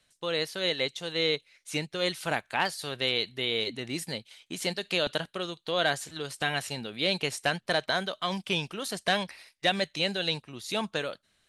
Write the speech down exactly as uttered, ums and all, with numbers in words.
Por eso el hecho de, siento el fracaso de, de, de Disney y siento que otras productoras lo están haciendo bien, que están tratando, aunque incluso están ya metiendo la inclusión, pero